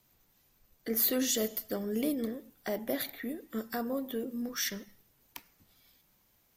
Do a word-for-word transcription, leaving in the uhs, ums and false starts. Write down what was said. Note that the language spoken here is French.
Elle se jette dans l'Hénon à Bercu, un hameau de Mouchin.